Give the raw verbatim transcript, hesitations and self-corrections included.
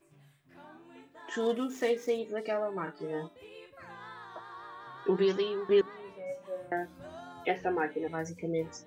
Tudo sem ser daquela máquina. O Billy, o Billy é essa máquina, basicamente.